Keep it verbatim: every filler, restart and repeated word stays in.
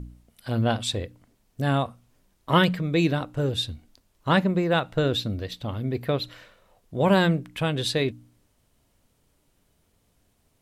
And that's it. Now, I can be that person. I can be that person this time, because what I'm trying to say